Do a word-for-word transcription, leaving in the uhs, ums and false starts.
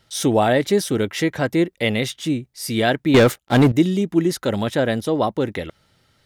सुवाळ्याचे सुरक्षेखातीर NSG, CRPF आनी दिल्ली police कर्मचाऱ्यांचो वापर केलो.